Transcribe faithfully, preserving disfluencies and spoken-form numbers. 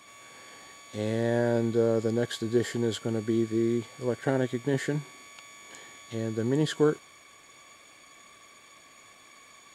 And uh, the next addition is going to be the electronic ignition and the mini squirt.